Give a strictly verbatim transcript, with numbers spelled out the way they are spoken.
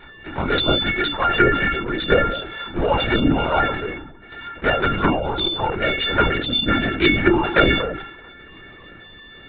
Because that's my biggest priority is that what is morality, that the laws of nature is in your favor.